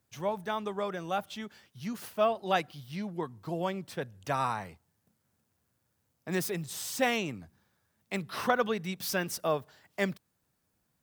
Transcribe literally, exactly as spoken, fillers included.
drove down the road and left you, you felt like you were going to die. And this insane, incredibly deep sense of emptiness.